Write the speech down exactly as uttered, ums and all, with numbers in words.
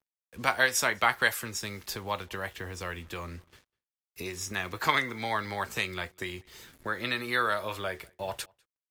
Ba- or, sorry, back referencing to what a director has already done is now becoming the more and more thing. Like the we're in an era of like auteur